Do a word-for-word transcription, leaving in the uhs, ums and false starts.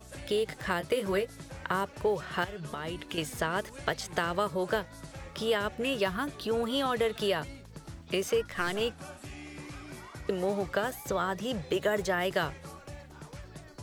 Cake खाते हुए आपको हर बाइट के साथ पछतावा होगा कि आपने यहाँ क्यों ही ऑर्डर किया। इसे खाने मुंह का स्वाद ही बिगड़ जाएगा।